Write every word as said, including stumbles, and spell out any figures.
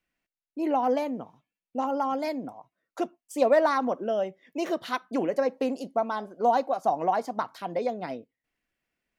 นี่ล้อเล่นเหรอล้อล้อเล่นเหรอคือเสียเวลาหมดเลยนี่คือพักอยู่แล้วจะไปปริ้นท์อีกประมาณร้อยกว่าสองร้อยฉบับทันได้ยังไง